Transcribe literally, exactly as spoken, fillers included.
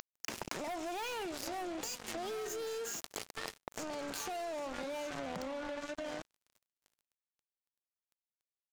Over there is some crazy stuff. I'm sure over there.